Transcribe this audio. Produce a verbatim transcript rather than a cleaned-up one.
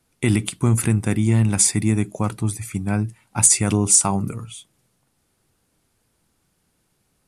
El equipo enfrentaría en la serie de cuartos de final a Seattle Sounders.